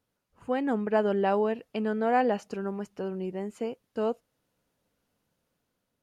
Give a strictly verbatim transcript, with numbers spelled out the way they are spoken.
Fue nombrado Lauer en honor al astrónomo estadounidense Tod.